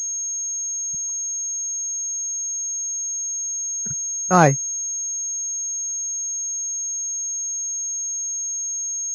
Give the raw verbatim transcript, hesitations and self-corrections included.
No hay.